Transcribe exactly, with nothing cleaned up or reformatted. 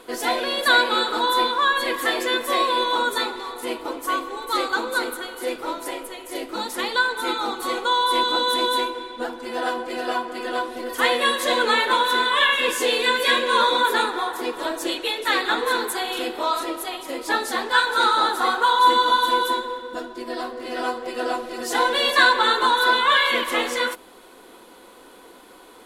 有谁那么爱曾相负能这空情我冷冷情这空情我谁冷我我太阳出来了夕阳降落了我即便在冷冷这空上山岗了手里那把